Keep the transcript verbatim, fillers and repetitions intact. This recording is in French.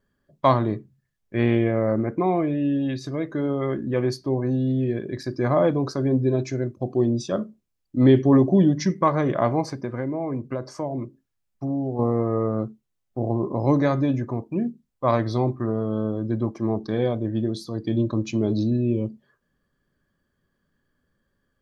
parler. Et euh, maintenant, il- c'est vrai qu'il y a les stories, et cetera. Et donc, ça vient de dénaturer le propos initial. Mais pour le coup, YouTube, pareil. Avant, c'était vraiment une plateforme pour, euh, pour regarder du contenu. Par exemple, euh, des documentaires, des vidéos de storytelling, comme tu m'as dit, euh,